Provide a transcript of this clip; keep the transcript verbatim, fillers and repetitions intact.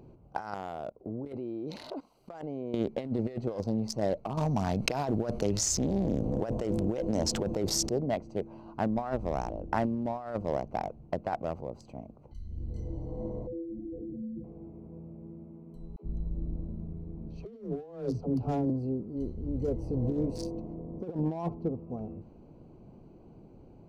uh, witty, funny individuals, and you say, oh my God, what they've seen, what they've witnessed, what they've stood next to, I marvel at it. I marvel at that, at that level of strength. Shooting wars, sometimes you, you, you get seduced. It's like a moth to the flame.